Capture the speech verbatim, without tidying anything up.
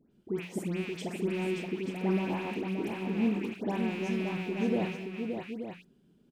Už se někdy časy mají takový kamarády, kamarády, kamarády, kamarády, kamarády,